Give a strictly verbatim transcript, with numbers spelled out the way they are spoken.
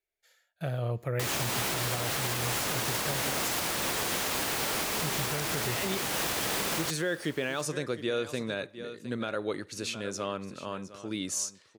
uh, operation to find out which is very creepy. Which is very creepy. And I also think like the other thing that no matter what your position is on on police,